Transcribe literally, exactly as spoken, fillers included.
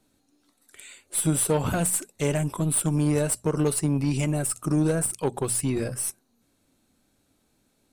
Sus hojas eran consumidas por los indígenas crudas o cocidas.